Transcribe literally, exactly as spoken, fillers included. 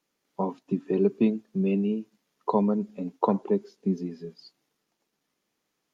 of developing many common and complex diseases.